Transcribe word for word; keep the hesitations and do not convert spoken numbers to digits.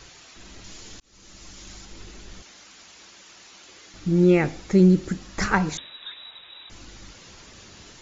Нет, ты не пытаешься.